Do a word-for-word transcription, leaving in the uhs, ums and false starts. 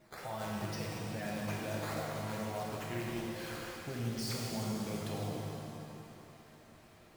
Climb to take advantage of that fundamental opportunity when someone